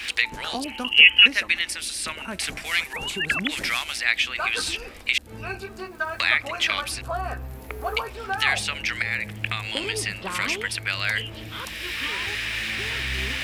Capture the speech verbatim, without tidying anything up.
big roles. He had been in some, some supporting roles in a couple of dramas, actually. He was he acting chops. There are some dramatic uh, moments in Fresh Prince of Bel-Air.